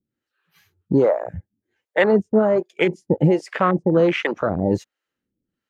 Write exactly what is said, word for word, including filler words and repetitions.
Yeah. And it's like, it's his consolation prize